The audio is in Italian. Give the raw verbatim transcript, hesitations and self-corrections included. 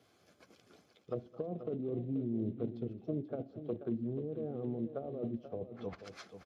La scorta di ordigni per ciascun caccia torpediniere ammontava a diciotto.